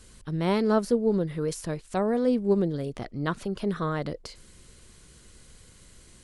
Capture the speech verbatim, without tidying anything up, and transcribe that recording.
A man loves a woman who is so thoroughly womanly that nothing can hide it.